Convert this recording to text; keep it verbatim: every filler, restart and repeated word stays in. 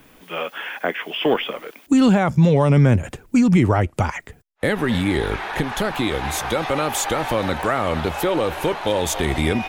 the actual source of it. We'll have more in a minute. We'll be right back. Every year, Kentuckians dump enough stuff on the ground to fill a football stadium